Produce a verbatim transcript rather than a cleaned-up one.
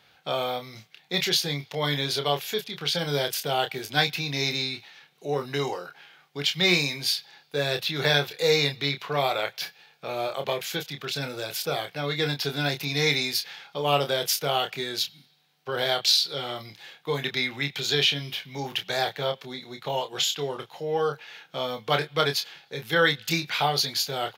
Um, interesting point is about fifty percent of that stock is nineteen eighty or newer, which means that you have A and B product, uh, about fifty percent of that stock. Now we get into the nineteen eighties, a lot of that stock is perhaps um, going to be repositioned, moved back up. We, we call it restore to core, uh, but, it, but it's a very deep housing stock